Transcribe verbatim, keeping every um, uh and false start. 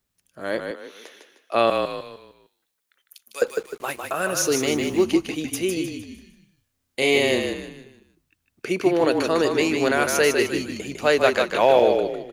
Alright? Um, but but, like, honestly, man, you look at P T, and people wanna come at me when I say that he he played like a dog